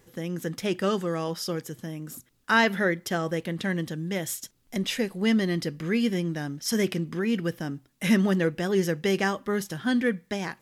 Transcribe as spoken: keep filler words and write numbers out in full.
things and take over all sorts of things. I've heard tell they can turn into mist and trick women into breathing them so they can breed with them. And when their bellies are big, outburst a hundred bats.